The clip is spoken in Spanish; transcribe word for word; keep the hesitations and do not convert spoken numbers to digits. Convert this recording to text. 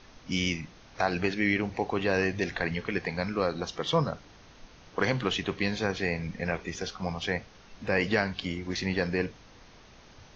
y tal vez vivir un poco ya de, del cariño que le tengan lo, las personas. Por ejemplo, si tú piensas en, en artistas como, no sé, Daddy Yankee, Wisin y Yandel,